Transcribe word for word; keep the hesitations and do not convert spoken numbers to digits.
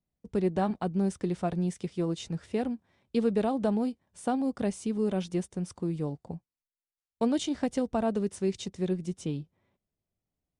по рядам одной из калифорнийских елочных ферм и выбирал домой самую красивую рождественскую елку. Он очень хотел порадовать своих четверых детей